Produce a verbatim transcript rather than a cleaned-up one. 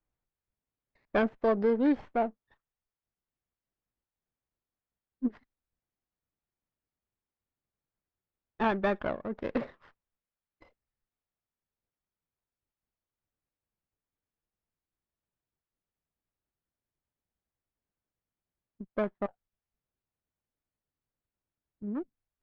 C'est un sport de riche, ça. Ah, d'accord, ok. D'accord. Mhm.